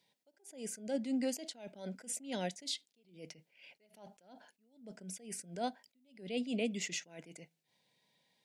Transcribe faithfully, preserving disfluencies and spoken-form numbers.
Vaka sayısında dün göze çarpan kısmi artış geriledi. Vefatta yoğun bakım sayısında düne göre yine düşüş var dedi.